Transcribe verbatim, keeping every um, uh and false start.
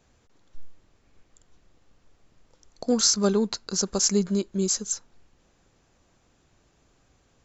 курс валют за последний месяц